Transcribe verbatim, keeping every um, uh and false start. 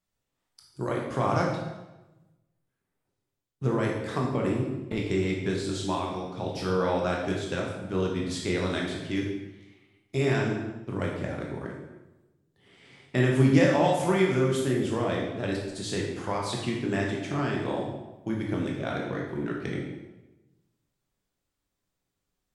The right product, the right company, aka business model, culture, all that good stuff, ability to scale and execute, and the right category. And if we get all three of those things right, that is to say, prosecute the magic triangle, we become the category queen or king.